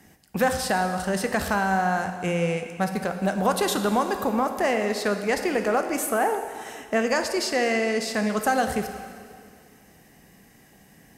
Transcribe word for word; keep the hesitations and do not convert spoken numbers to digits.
ועכשיו, אחרי שככה, מה שנקרא, למרות שיש עוד המון מקומות שעוד יש לי לגלות בישראל, הרגשתי ש... שאני רוצה להרחיב